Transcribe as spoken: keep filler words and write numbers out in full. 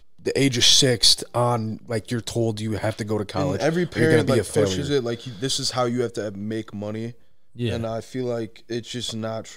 the age of six on, like, you're told you have to go to college. And every parent like pushes it like this is how you have to make money. Yeah, and I feel like it's just not